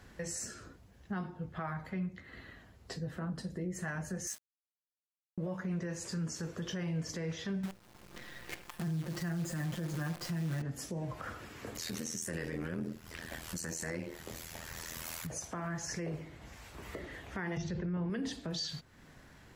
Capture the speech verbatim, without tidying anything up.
There's ample parking to the front of these houses. Walking distance of the train station, and the town centre is about ten minutes walk. So this is the living room, as I say. It's sparsely furnished at the moment, but